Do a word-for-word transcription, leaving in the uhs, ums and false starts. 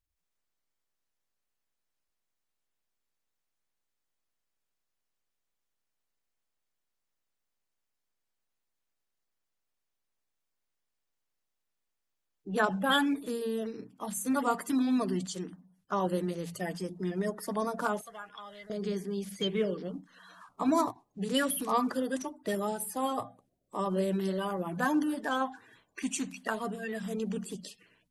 Ya ben e, aslında vaktim olmadığı için A V M'leri tercih etmiyorum. Yoksa bana kalsa ben A V M gezmeyi seviyorum. Ama biliyorsun Ankara'da çok devasa A V M'ler var. Ben böyle daha küçük, daha böyle hani butik.